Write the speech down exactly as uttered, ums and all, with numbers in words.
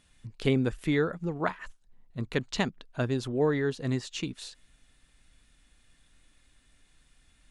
And came the fear of the wrath and contempt of his warriors and his chiefs.